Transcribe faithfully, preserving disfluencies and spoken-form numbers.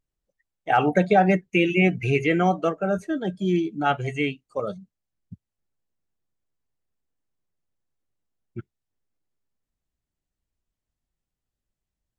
এই আলুটা কি আগে তেলে ভেজে নেওয়ার দরকার আছে নাকি না ভেজেই করা যায়?